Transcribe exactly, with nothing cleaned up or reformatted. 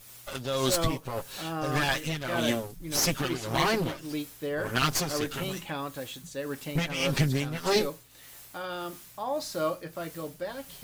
those so, people uh, that you know got a, you, you know, secretly align with. Leak there. Or not so secretly. Retain count, I should say. Retain Maybe count. Maybe inconveniently. Um, also, if I go back